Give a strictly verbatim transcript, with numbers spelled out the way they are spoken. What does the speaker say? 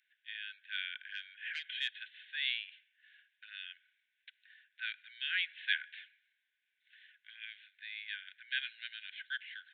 and uh, and helps you to see um, the the mindset of the uh, the men and women of Scripture.